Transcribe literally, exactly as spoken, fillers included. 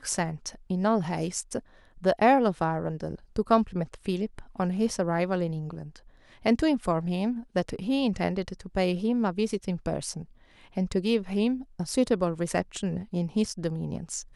sent, in all haste, the Earl of Arundel to compliment Philip on his arrival in England, and to inform him that he intended to pay him a visit in person, and to give him a suitable reception in his dominions,